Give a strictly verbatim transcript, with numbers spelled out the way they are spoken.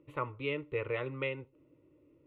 ese ambiente realmente